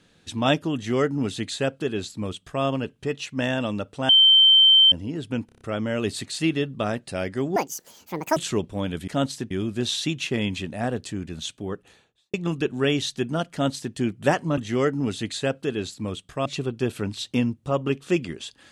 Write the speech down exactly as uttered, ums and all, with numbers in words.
Michael Jordan was accepted as the most prominent pitch man on the planet, and he has been primarily succeeded by Tiger Woods. From a cultural point of view, constitute this sea change in attitude in sport signaled that race did not constitute that much. Jordan was accepted as the most much of a difference in public figures.